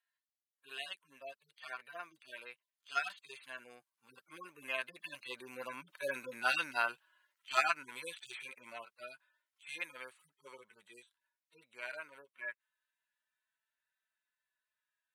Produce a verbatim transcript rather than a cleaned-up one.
ਲਹਿਕੁੰਡਾ ਤੇ ਝਾਰਗੜ੍ਹਾਂ ਵਿਚਾਲੇ ਚਾਰ ਸਟੇਸ਼ਨਾਂ ਨੂੰ ਵਰਤਮਾਨ ਬੁਨਿਆਦੀ ਢਾਂਚੇ ਦੀ ਮੁਰੰਮਤ ਕਰਨ ਦੇ ਨਾਲ ਨਾਲ ਚਾਰ ਨਵੀਆਂ ਸਟੇਸ਼ਨ ਇਮਾਰਤਾਂ, ਛੇ ਨਵੇਂ ਫੁੱਟ ਓਵਰ ਬ੍ਰਿਜਿਸ ਤੇ ਗਿਆਰਾਂ ਨਵੇਂ ਪਲੇਟ